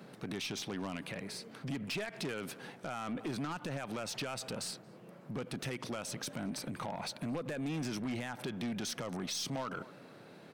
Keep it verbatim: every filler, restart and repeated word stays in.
expeditiously run a case. The objective um, is not to have less justice, but to take less expense and cost. And what that means is we have to do discovery smarter.